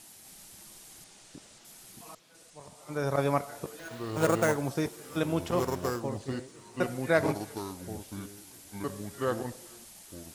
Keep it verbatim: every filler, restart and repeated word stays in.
de Radio Marca. Una derrota que, como usted dice, duele mucho. Porque